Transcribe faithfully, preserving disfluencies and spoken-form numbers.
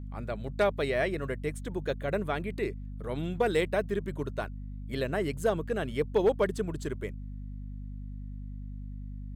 அந்த முட்டாப்பய என்னோட டெக்ஸ்ட் புக்க கடன் வாங்கிட்டு ரொம்ப லேட்டா திருப்பி குடுத்தான், இல்லனா எக்ஸாமுக்கு நான் எப்பவோ படிச்சு முடிச்சிருப்பேன்.